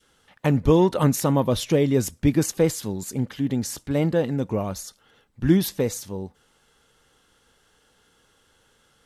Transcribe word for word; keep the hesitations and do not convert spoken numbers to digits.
and build on some of Australia's biggest festivals, including Splendour in the Grass, Blues Festival,